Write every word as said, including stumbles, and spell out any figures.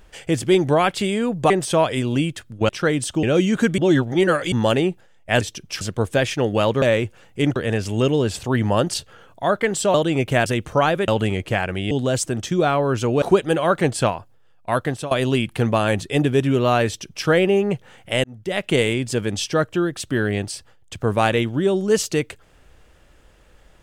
It's being brought to you by Arkansas Elite Weld Trade School. You know, you could be your money as a professional welder in, in as little as three months. Arkansas Welding Academy is a private welding academy less than two hours away. Equipment Arkansas. Arkansas Elite combines individualized training and decades of instructor experience to provide a realistic